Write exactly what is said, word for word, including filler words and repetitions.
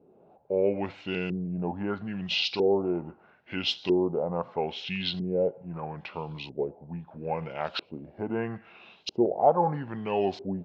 all within, you know, he hasn't even started his third N F L season yet, you know, in terms of like week one actually hitting. So I don't even know if week